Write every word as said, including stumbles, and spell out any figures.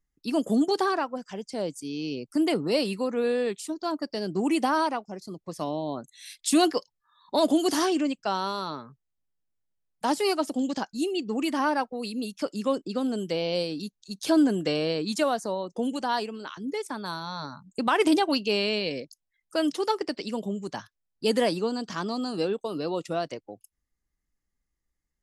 이건 공부다라고 가르쳐야지. 근데 왜 이거를 초등학교 때는 놀이다라고 가르쳐 놓고선 중학교, 어, 공부다 이러니까 나중에 가서 공부다, 이미 놀이다라고 이미 익혀, 익어, 익었는데, 익, 익혔는데, 이제 와서 공부다 이러면 안 되잖아. 이게 말이 되냐고, 이게. 그러니까 초등학교 때부터 이건 공부다. 얘들아, 이거는 단어는 외울 건 외워줘야 되고.